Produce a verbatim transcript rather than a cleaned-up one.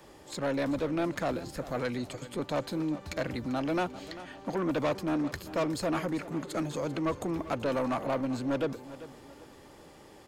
استراليا مدبنا كالة استفالة تحطوتاتن قريبنا لنا نقول مدباتنا مكتتال مسانا حبيركم نقصان سعود دمكم عدالونا أقرابن زمدب